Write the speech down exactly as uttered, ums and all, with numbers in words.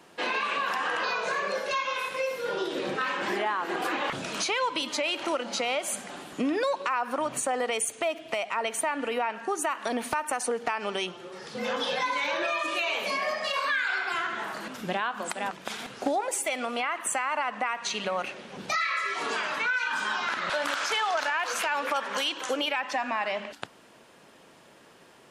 Bravo! Ce obicei turcesc nu a vrut să-l respecte Alexandru Ioan Cuza în fața sultanului? Bravo, bravo! Cum se numea țara dacilor? În ce oraș s-a înfăptuit Unirea cea Mare?